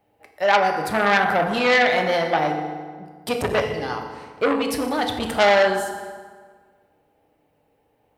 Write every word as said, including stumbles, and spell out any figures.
and I would have to turn around, come here, and then like get to bed. No, it would be too much because